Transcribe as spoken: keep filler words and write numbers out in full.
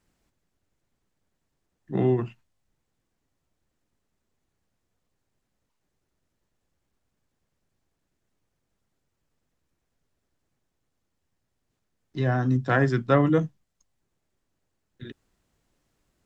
قول. يعني انت عايز الدولة